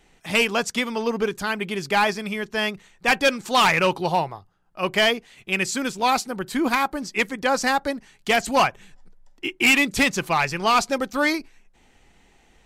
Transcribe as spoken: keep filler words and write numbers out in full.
hey, let's give him a little bit of time to get his guys in here thing, that doesn't fly at Oklahoma, okay? And as soon as loss number two happens, if it does happen, guess what? It, it intensifies. And loss number three,